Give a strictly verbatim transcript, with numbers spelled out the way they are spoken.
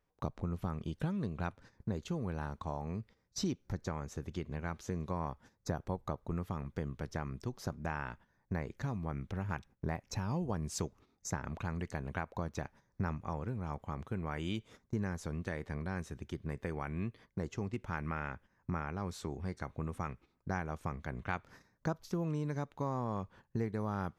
กับคุณผู้ฟังอีกครั้งหนึ่งครับในช่วงเวลาของชีพจรเศรษฐกิจนะครับซึ่งก็จะพบกับคุณผู้ฟังเป็นประจำทุกสัปดาห์ในค่ำวันพฤหัสและเช้าวันศุกร์สามครั้งด้วยกันนะครับก็จะนำเอาเรื่องราวความเคลื่อนไหวที่น่าสนใจทางด้านเศรษฐกิจในไต้หวันในช่วงที่ผ่านมามาเล่าสู่ให้กับคุณผู้ฟังได้รับฟังกันครับครับช่วงนี้นะครับก็เรียกได้ว่า